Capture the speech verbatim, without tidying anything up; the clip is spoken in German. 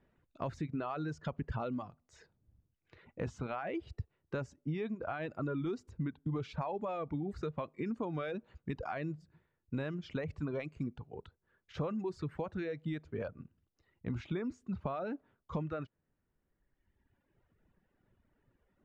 auf Signale des Kapitalmarkts. Es reicht, dass irgendein Analyst mit überschaubarer Berufserfahrung informell mit einem schlechten Ranking droht. Schon muss sofort reagiert werden. Im schlimmsten Fall kommt dann